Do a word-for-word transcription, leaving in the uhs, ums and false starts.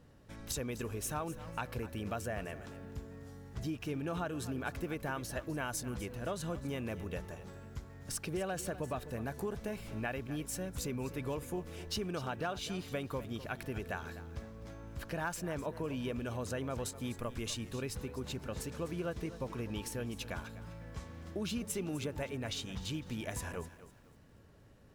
třemi druhy saun a krytým bazénem. Díky mnoha různým aktivitám se u nás nudit rozhodně nebudete. Skvěle se pobavte na kurtech, na rybníce, při multigolfu či mnoha dalších venkovních aktivitách. V krásném okolí je mnoho zajímavostí pro pěší turistiku či pro cyklovýlety po klidných silničkách. Užít si můžete i naší G P S hru.